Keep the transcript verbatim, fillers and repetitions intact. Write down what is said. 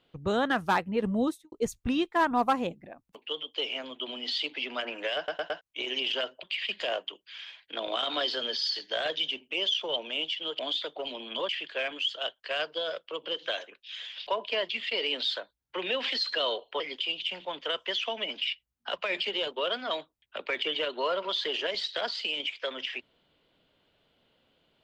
Urbana, Wagner Múcio, explica a nova regra. Todo o terreno do município de Maringá, ele já codificado. Não há mais a necessidade de pessoalmente, consta como notificarmos a cada proprietário. Qual que é a diferença? Para o meu fiscal, ele tinha que te encontrar pessoalmente. A partir de agora, não. A partir de agora, você já está ciente que está notificado.